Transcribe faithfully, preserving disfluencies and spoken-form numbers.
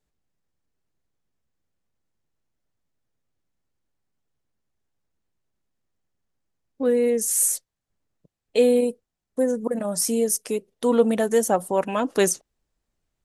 Pues, eh, pues bueno, si es que tú lo miras de esa forma, pues